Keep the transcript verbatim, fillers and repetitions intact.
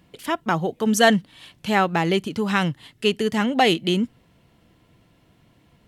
pháp bảo hộ công dân. Theo bà Lê Thị Thu Hằng, kể từ tháng bảy đến